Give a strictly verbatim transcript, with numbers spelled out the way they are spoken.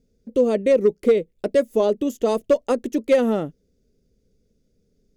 ਤੁਹਾਡੇ ਰੁੱਖੇ ਅਤੇ ਫਾਲਤੂ ਸਟਾਫ ਤੋਂ ਅੱਕ ਚੁੱਕਿਆ ਹਾਂ।